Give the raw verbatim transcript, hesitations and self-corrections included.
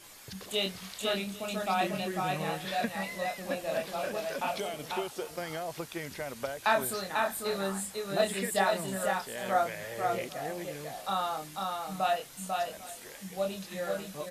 did turning twenty-five and five after that point look the way that I thought it would. I'm trying to twist that thing off. Look at him trying to back. Absolutely, absolutely. It was it was disaster from from um um but but what a year.